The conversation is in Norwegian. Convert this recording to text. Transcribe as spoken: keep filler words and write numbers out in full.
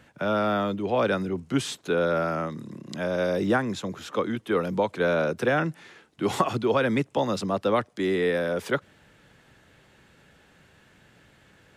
Du har en robust gjeng som skal utgjøre den bakre treeren. Du har, du har en midtbane som etter hvert blir frøkt.